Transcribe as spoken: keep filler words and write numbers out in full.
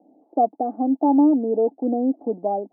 सप्ताहन्तमा मेरो कुनै फुटबल